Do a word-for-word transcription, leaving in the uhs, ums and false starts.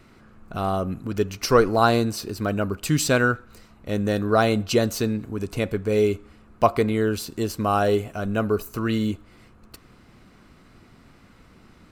Um, with the Detroit Lions is my number two center. And then Ryan Jensen with the Tampa Bay Buccaneers is my uh, number three.